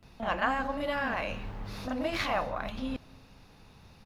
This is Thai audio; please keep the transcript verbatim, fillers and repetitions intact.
หาหน้าก็ไม่ได้มันไม่แข็งว่ะที่